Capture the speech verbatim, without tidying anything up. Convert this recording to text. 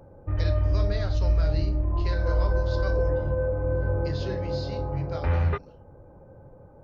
Elle promet à son mari qu'elle le remboursera au lit, et celui-ci lui pardonne.